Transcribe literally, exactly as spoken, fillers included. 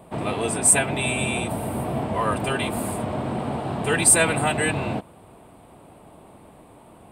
what was it, seventy or thirty, thirty-seven hundred and